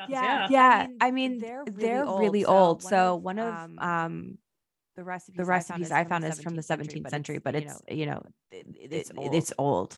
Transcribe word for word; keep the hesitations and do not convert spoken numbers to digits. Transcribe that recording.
Yeah. Yeah. I mean, they're really, they're old. really old. So, so one of, um, um the recipes, the recipes I found, I found is from the seventeenth century, but it's, you know, you know it, it, it's, old. it's old.